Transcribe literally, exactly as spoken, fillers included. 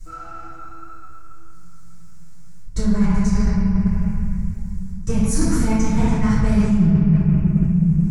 Der Zug fährt direkt nach Berlin.